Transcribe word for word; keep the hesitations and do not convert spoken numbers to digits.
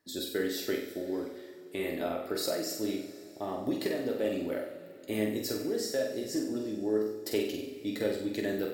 It's just very straightforward and uh, precisely, um, we could end up anywhere. And it's a risk that isn't really worth taking because we could end up